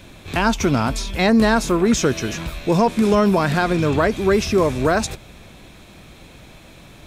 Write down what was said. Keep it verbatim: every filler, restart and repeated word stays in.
Astronauts and NASA researchers will help you learn why having the right ratio of rest